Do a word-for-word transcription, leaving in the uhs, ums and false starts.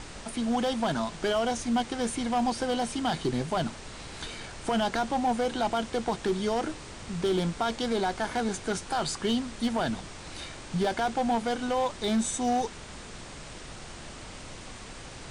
figura. Y bueno, pero ahora sin más que decir, vamos a ver las imágenes. Bueno, bueno acá podemos ver la parte posterior del empaque de la caja de este Starscream. Y bueno, y acá podemos verlo en su